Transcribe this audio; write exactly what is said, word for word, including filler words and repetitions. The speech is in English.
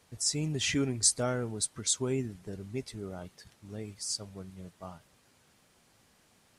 had seen the shooting star and was persuaded that a meteorite lay somewhere nearby.